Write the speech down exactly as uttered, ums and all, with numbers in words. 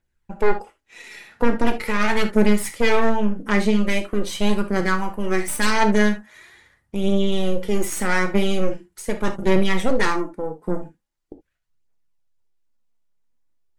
um pouco complicada, é por isso que eu agendei contigo para dar uma conversada e quem sabe você pode poder me ajudar um pouco.